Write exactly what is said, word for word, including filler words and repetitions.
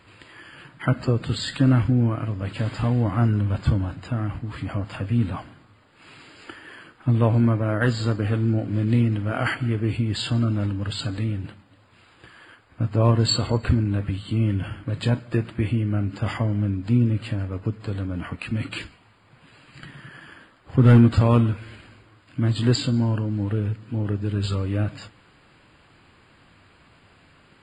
حتى تسكنه أرضك طوعا وتمتعه فيها طويلا. اللهم وأعز به المؤمنين وأحي به سنن المرسلين ودارس حكم النبيين وجدد به من انتحى من دينك وبدل من حكمك. خدای متعال مجلس ما رو مورد, مورد رضایت